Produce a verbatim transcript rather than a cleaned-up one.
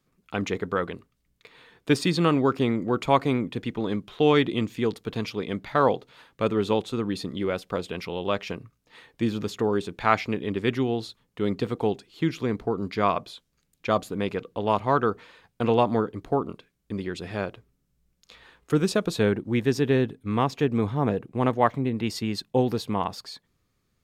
I'm Jacob Brogan. This season on Working, we're talking to people employed in fields potentially imperiled by the results of the recent U S presidential election. These are the stories of passionate individuals doing difficult, hugely important jobs, jobs that make it a lot harder and a lot more important in the years ahead. For this episode, we visited Masjid Muhammad, one of Washington, D C's oldest mosques.